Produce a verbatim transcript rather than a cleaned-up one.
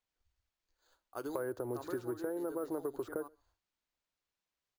Поэтому чрезвычайно важно выпускать